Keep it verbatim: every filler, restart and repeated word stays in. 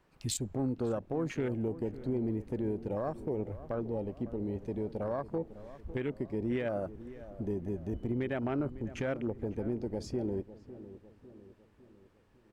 Y su punto de apoyo es lo que actúa el Ministerio de Trabajo, el respaldo al equipo del Ministerio de Trabajo, pero que quería de, de, de primera mano escuchar los planteamientos que hacían los